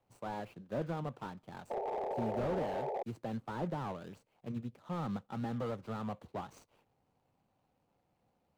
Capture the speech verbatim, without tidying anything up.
slash The Drama Podcast. So you go there, you spend five dollars, and you become a member of Drama Plus.